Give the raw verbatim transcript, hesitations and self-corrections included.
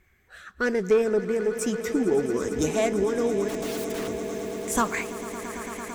Unavailability two oh one. You had one oh one. It's all right.